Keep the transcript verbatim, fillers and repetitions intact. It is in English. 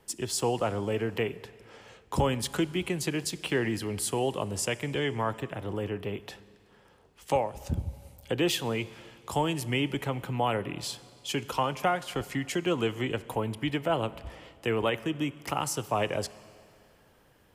if sold at a later date. Coins could be considered securities when sold on the secondary market at a later date. Fourth, additionally, coins may become commodities. Should contracts for future delivery of coins be developed, they will likely be classified as